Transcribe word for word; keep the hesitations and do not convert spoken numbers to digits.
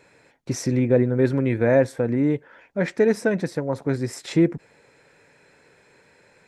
que se liga ali no mesmo universo ali. Eu acho interessante, assim, algumas coisas desse tipo.